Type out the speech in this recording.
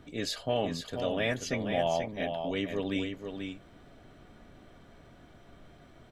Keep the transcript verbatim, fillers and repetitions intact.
is home is to home the Lansing, to the Lansing Mall, Mall at Waverly, Waverly